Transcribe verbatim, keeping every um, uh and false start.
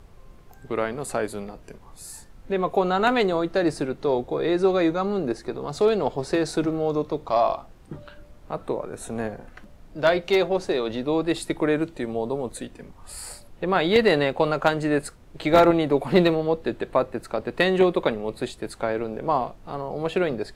ぐらいのサイズになってます。で、まあ、こう斜めに置いたりすると、こう映像が歪むんですけど、まあ、そういうのを補正するモードとか、あとはですね、台形補正を自動でしてくれるっていうモードもついてます。で、まあ、家でね、こんな感じで気軽にどこにでも持ってってパッて使って、天井とかにも移して使えるんで、まあ、あの、面白いんです